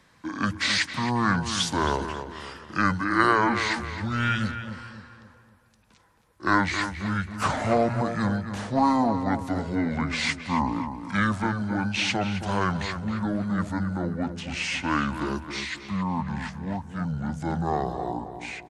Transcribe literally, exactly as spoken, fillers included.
experience that. And as we, as we come in prayer with the Holy Spirit, even when sometimes we don't even know what to say, that Spirit is working within our hearts.